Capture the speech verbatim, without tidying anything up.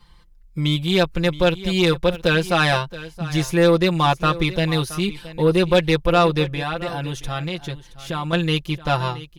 मिगी अपने भरतिये उप्पर तरस आया जिसलै ओह्दे माता-पिता ने उस्सी ओह्दे बड्डे भ्राऊ दे ब्याह् दे अनुश्ठानें च शामल नेईं कीता हा।